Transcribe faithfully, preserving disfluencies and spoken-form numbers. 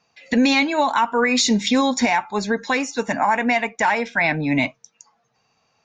The manual operation fuel tap was replaced with an automatic diaphragm unit.